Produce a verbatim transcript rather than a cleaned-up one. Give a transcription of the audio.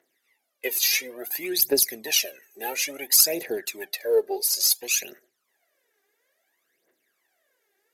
If she refused this condition, now she would excite her to a terrible suspicion.